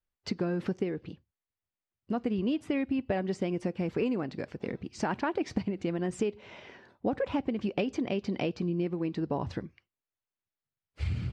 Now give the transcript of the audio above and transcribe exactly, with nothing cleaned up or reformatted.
to go for therapy. Not that he needs therapy, but I'm just saying it's okay for anyone to go for therapy. So I tried to explain it to him, and I said, what would happen if you ate and ate and ate and you never went to the bathroom?